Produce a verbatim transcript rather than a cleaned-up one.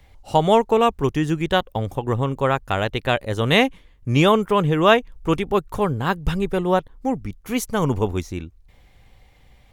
সমৰ কলা প্ৰতিযোগিতাত অংশগ্ৰহণ কৰা কাৰাটেকাৰ এজনে নিয়ন্ত্ৰণ হেৰুৱাই প্ৰতিপক্ষৰ নাক ভাঙি পেলোৱাত মোৰ বিতৃষ্ণা অনুভৱ হৈছিল।